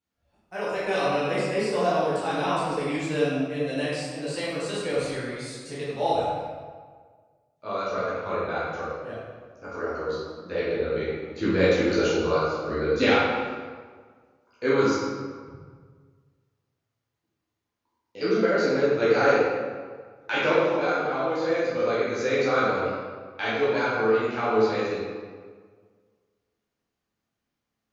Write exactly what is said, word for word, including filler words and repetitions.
I don't think no, no, they they still had all their timeouts 'cause they used them in the next in the San Francisco series to get the ball back. Oh, that's right, they punted it back, that's right. Yeah. I forgot there was they ended up being two they had two possessions the last three minutes. Yeah. It was it was embarrassing, man, like, I I don't feel bad for Cowboys fans, but, like, at the same time, like, I feel bad for any Cowboys fans that